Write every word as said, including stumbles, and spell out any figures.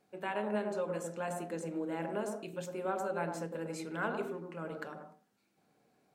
Pintaren grans obres clàssiques i modernes i festivals de dansa tradicional i folklòrica.